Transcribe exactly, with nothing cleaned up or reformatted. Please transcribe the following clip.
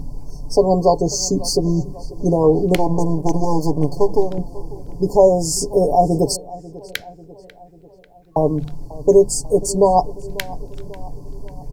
Sometimes I'll just shoot some, you know, little mini videos of me cooking, because it, I think it's, um, but it's, it's not,